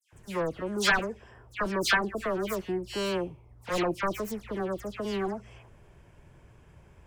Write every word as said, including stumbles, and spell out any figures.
de otros lugares. Por lo tanto, podemos decir que, o la hipótesis que nosotros teníamos,